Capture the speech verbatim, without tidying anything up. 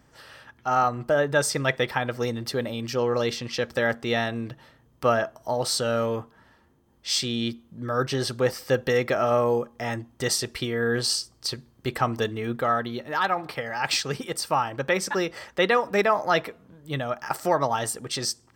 Um, but it does seem like they kind of lean into an Angel relationship there at the end, but also she merges with the Big O and disappears to become the new Guardian. I don't care, actually. It's fine. But basically, they don't, they don't like, you know, formalize it, which is